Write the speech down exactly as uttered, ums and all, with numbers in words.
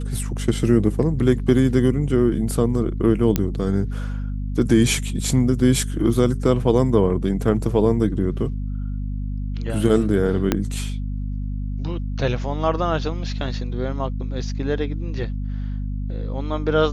Herkes çok şaşırıyordu falan. BlackBerry'yi de görünce insanlar öyle oluyordu. Hani de değişik içinde değişik özellikler falan da vardı. İnternete falan da giriyordu. Yani Güzeldi yani böyle ilk. bu telefonlardan açılmışken şimdi benim aklım eskilere gidince e, ondan biraz